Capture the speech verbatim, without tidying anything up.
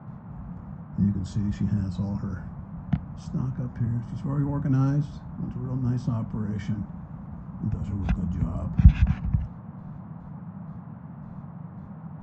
And you can see she has all her stock up here. She's very organized. It's a real nice operation and does a real good job.